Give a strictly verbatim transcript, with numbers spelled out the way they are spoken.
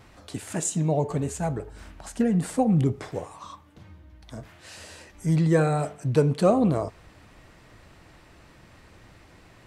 qui est facilement reconnaissable parce qu'il a une forme de poire. Il y a Dumb Thorn,